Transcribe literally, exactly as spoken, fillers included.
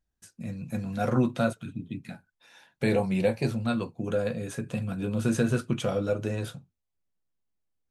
en, en una ruta específica. Pero mira que es una locura ese tema. Yo no sé si has escuchado hablar de eso.